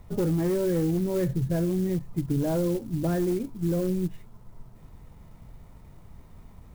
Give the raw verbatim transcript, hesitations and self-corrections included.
por medio de uno de sus álbumes titulado Valley Lounge